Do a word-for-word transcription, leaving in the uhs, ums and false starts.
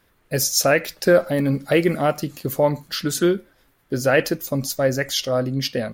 Es zeigte einen eigenartig geformten Schlüssel, beseitet von zwei sechsstrahligen Sternen.